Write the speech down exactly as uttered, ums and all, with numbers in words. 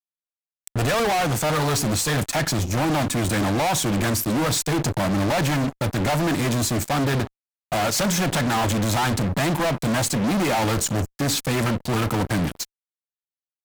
The Daily Wire, the Federalist, and the state of Texas joined on Tuesday in a lawsuit against the U S State Department alleging that the government agency funded uh, censorship technology designed to bankrupt domestic media outlets with disfavored political opinions.